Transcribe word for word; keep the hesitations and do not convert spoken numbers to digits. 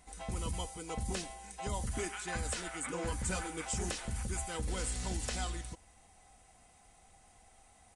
when I'm up in the booth. Y'all bitch ass niggas know I'm telling the truth. This that West Coast Cali.